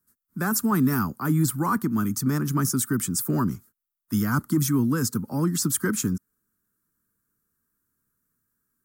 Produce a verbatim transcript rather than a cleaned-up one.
That's why now I use Rocket Money to manage my subscriptions for me. The app gives you a list of all your subscriptions